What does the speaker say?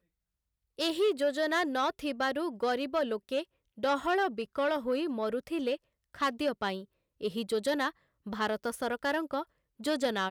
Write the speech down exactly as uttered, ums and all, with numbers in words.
ଏହି ଯୋଜନା ନଥିବାରୁ ଗରିବ ଲୋକେ ଡହଳ ବିକଳ ହୋଇ ମରୁଥିଲେ ଖାଦ୍ୟ ପାଇଁ, ଏହି ଯୋଜନା ଭାରତ ସରକାରଙ୍କ ଯୋଜନା